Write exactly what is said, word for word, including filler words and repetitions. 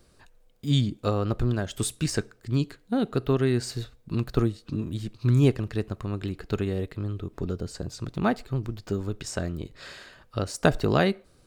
И э, напоминаю, что список книг, э, которые, которые мне конкретно помогли, которые я рекомендую по Data Science и математике, он будет в описании. Э, ставьте лайк,